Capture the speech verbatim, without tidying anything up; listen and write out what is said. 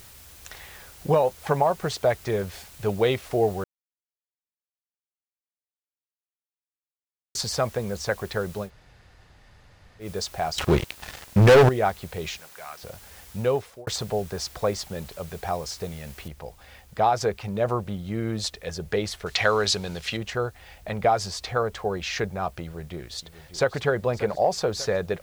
Well, from our perspective, the way forward, this is something that Secretary Blinken this past week. No reoccupation of Gaza, no forcible displacement of the Palestinian people. Gaza can never be used as a base for terrorism in the future, and Gaza's territory should not be reduced. reduced. Secretary Blinken also said that